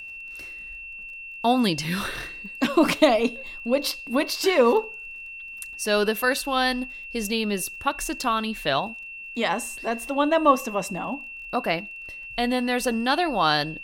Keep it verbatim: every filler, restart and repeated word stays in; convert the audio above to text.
Only two. Okay. Which which two? So the first one, his name is Punxsutawney Phil. Yes, that's the one that most of us know. Okay. And then there's another one